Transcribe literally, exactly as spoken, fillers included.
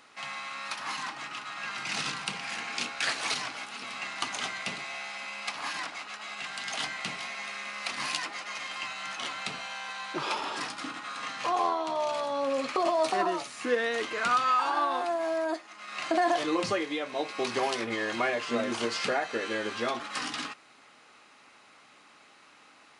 Oh! That is sick. Oh! And it looks like if you have multiples going in here, it might actually use this track right there to jump.